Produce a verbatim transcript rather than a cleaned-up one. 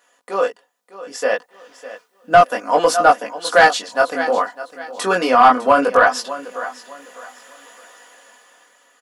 Good, he said. Nothing, almost nothing. Scratches, nothing more. Two in the arm and one in the breast.